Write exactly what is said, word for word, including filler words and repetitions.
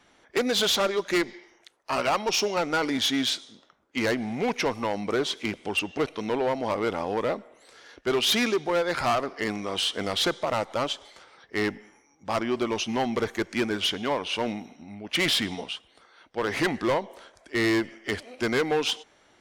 Es necesario que hagamos un análisis, y hay muchos nombres, y por supuesto no lo vamos a ver ahora, pero sí les voy a dejar en las, en las separatas eh, varios de los nombres que tiene el Señor. Son muchísimos. Por ejemplo, eh, eh, tenemos